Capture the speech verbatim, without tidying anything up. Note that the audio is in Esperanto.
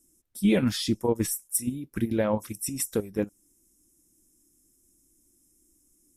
Kion ŝi povis scii pri la oficistoj de l'